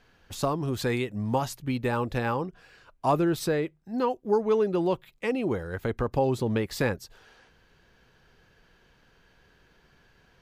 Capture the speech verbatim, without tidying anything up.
Some who say it must be downtown. Others say, no, we're willing to look anywhere if a proposal makes sense.